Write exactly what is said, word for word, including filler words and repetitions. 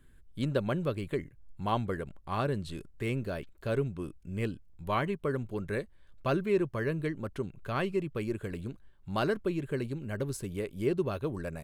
இந்த மண் வகைகள் மாம்பழம், ஆரஞ்சு, தேங்காய், கரும்பு, நெல், வாழைப்பழம் போன்ற பல்வேறு பழங்கள் மற்றும் காய்கறி பயிர்களையும் மலர் பயிர்களையும் நடவு செய்ய ஏதுவாக உள்ளன.